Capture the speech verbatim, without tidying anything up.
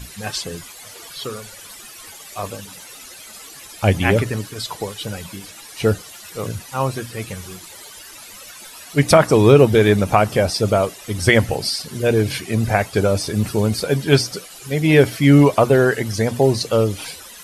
message, a sermon, of an idea, academic discourse, an idea. Sure. So yeah. How is it taken root? We've talked a little bit in the podcast about examples that have impacted us, influenced, and just maybe a few other examples of